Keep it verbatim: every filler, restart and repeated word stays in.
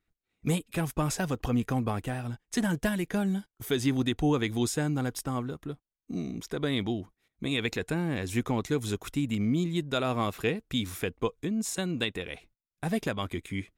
Mais quand vous pensez à votre premier compte bancaire, tu sais, dans le temps à l'école, là, vous faisiez vos dépôts avec vos scènes dans la petite enveloppe. Là. Hum, c'était bien beau. Mais avec le temps, à ce vieux compte-là vous a coûté des milliers de dollars en frais, puis vous ne faites pas une scène d'intérêt. Avec la Banque Q,